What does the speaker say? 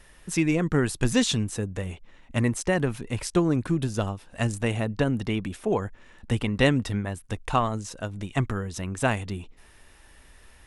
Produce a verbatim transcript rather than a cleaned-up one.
"See the Emperor's position," said they, and instead of extolling Kutuzov as they had done the day before, they condemned him as the cause of the Emperor's anxiety.